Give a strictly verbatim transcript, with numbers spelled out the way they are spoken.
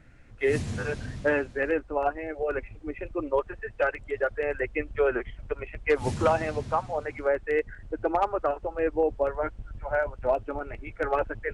Case ज़ेर इल्तवा हैं, वो इलेक्शन कमीशन को नोटिस जारी किए जाते हैं, लेकिन जो इलेक्शन कमीशन के वकला हैं वो कम होने की वजह से तमाम अदालतों में वो बर वक्त जो है वो जवाब जमा नहीं करवा सकते।